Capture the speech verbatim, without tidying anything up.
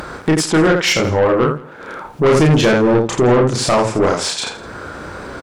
Its direction, however, was in general toward the southwest.